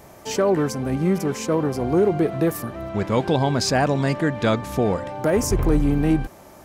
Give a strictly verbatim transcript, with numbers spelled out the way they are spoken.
shoulders, and they use their shoulders a little bit different. With Oklahoma saddle maker Doug Ford. Basically, you need